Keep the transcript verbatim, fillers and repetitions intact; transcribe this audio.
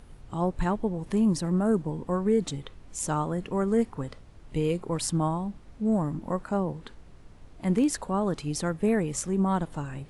All palpable things are mobile or rigid, solid or liquid, big or small, warm or cold. And these qualities are variously modified.